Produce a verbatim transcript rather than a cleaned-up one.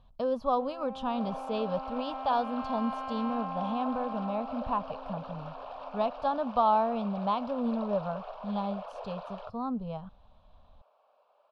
It was while we were trying to save a three thousand ton steamer of the Hamburg American Packet Company, wrecked on a bar in the Magdalena River, United States of Colombia.